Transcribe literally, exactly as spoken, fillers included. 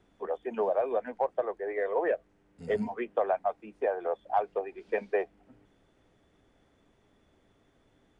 pero sin lugar a dudas, no importa lo que diga el gobierno. Uh-huh. Hemos visto las noticias de los altos dirigentes